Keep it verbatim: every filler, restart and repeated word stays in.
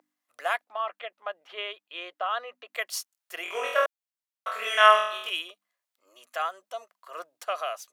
Black market मध्ये एतानि tickets त्रिगुणितं क्रीणामि इति नितान्तं क्रुद्धः अस्मि।